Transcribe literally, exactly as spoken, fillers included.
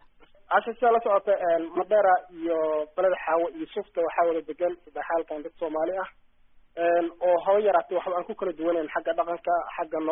عشان لا سعوت مدارة يو بلد حاو يشوفت وحاول الدجال بحال كان بالصومالية أو هو يرى توحد أنكو كل الدول حق دقنك حق